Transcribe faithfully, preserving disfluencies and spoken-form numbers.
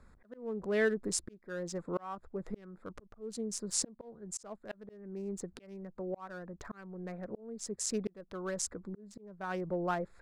Everyone glared at the speaker as if wroth with him for proposing so simple and self-evident a means of getting at the water at a time when they had only succeeded at the risk of losing a valuable life.